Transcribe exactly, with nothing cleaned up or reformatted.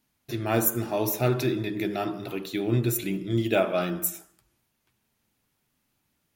Die meisten Haushalte in den genannten Regionen des linken Niederrheins.